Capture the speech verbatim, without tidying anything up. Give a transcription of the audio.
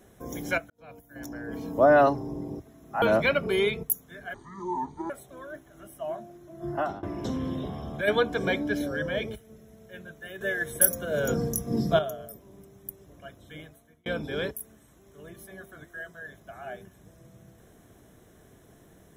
Except it's not the Cranberries. Well, I know. It's gonna be. A story is a song. Huh. They went to make this remake, and the day they sent the uh, like be in studio and do it, the lead singer for the Cranberries died.